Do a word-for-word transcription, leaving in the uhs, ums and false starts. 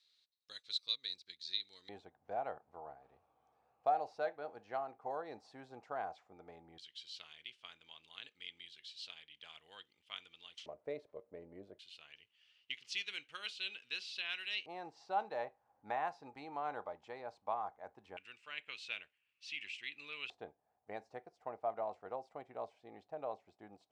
Breakfast Club means Big Z, more music, better variety. Final segment with John Corey and Susan Trask from the Maine Music Society. Find them online at maine music society dot org. You can find them in like on Facebook, Maine Music Society. You can see them in person this Saturday and Sunday, Mass in B minor by J S Bach at the Gendron Franco Center, Cedar Street in Lewiston. Advance tickets, twenty-five dollars for adults, twenty-two dollars for seniors, ten dollars for students.